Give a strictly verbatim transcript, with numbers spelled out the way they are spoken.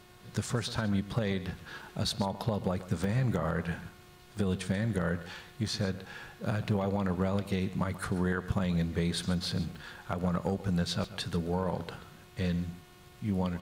the first time you played a small club like the Vanguard, Village Vanguard, you said, uh, do I want to relegate my career playing in basements, and I want to open this up to the world? And you wanted